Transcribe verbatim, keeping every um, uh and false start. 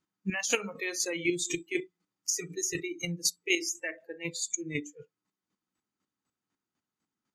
Natural materials are used to keep simplicity in the space that connects to nature.